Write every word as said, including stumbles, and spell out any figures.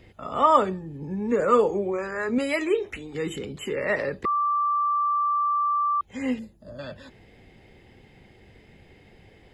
Oh, não, é meia limpinha, gente, é... é...